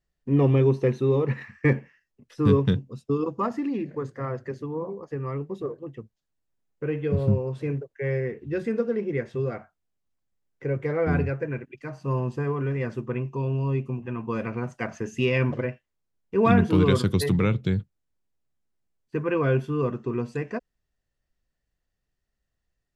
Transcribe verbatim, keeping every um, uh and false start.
No me gusta el sudor. Sudo, sudo fácil y pues cada vez que subo haciendo algo, pues sudo mucho. Pero yo siento que, yo siento que elegiría sudar. Creo que a la Mm. larga tener picazón se volvería súper incómodo y como que no poder rascarse siempre. Y Igual el no podrías sudor, eh, acostumbrarte. sí, pero igual el sudor tú lo secas